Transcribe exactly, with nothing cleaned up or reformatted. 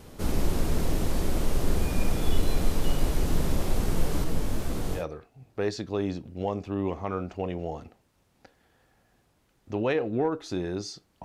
Together, basically one through one hundred twenty-one. The way it works is